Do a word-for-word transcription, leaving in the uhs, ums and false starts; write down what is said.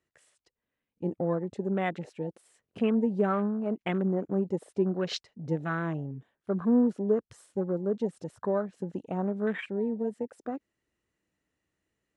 In order to the magistrates came the young and eminently distinguished divine, from whose lips the religious discourse of the anniversary was expected.